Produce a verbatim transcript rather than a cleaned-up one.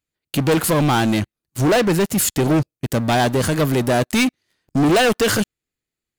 קיבל כבר מענה. ואולי בזה תפתרו את הבעיה. דרך אגב, לדעתי, מילה יותר חשובה